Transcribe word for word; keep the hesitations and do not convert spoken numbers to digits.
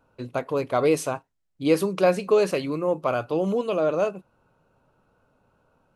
el taco de cabeza, y es un clásico desayuno para todo mundo, la verdad.